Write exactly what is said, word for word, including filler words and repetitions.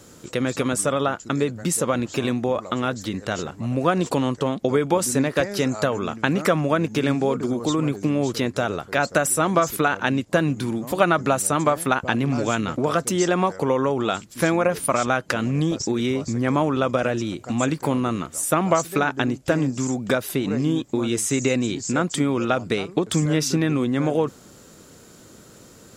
kɛmɛ kɛmɛ sarala an bɛ bi saba ni kelen bɔ an ka jenta la mugan ni kɔnɔntɔn o bɛ bɔ sɛnɛ ka tiɲɛtaw la ani ka mugan ni kelen bɔ dugukolo ni kungow tiɲɛta la k'a ta san ba fila ani tan ni duuru fɔɔ kana bila san ba fila ani mugan na wagati yɛlɛma kɔlɔlɔw la fɛn wɛrɛ farala kan ni o ye ɲamaw labaarali ye mali kɔnɔna na san ba fila ani tan ni duuru gafe ni o ye C D N ye n'an tun y'o labɛn o tun ɲɛsinen no ɲɛmɔgɔ